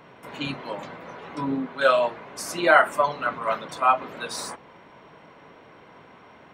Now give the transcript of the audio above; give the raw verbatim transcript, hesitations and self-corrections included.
people who will see our phone number on the top of this